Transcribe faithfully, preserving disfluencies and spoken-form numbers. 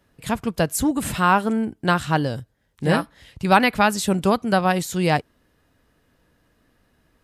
Kraftclub dazu gefahren nach Halle. Ne? Ja. Die waren ja quasi schon dort und da war ich so, ja,